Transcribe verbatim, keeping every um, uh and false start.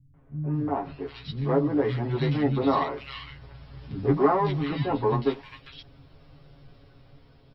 A massive blood relation to the Saint Bernard. The grounds of the temple of the